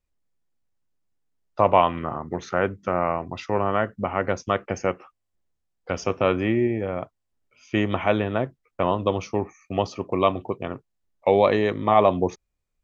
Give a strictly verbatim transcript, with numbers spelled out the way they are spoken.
طبعا بورسعيد آه، مشهورة هناك بحاجة اسمها الكاساتا. الكاساتا دي آه، في محل هناك، تمام، ده مشهور في مصر كلها من كتر يعني، هو ايه، معلم بورسعيد.